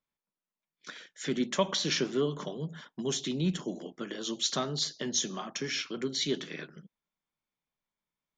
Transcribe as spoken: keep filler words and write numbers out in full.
Für die toxische Wirkung muss die Nitrogruppe der Substanz enzymatisch reduziert werden.